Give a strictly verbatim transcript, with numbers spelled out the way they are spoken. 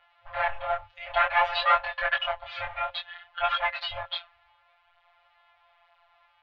wenn dann eben wer sich an den Deckklappe befindet, reflektiert.